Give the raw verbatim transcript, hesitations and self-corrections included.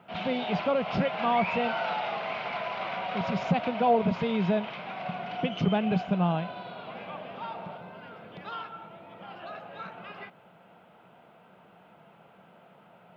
He's got to trick Martin. It's his second goal of the season. Been tremendous tonight.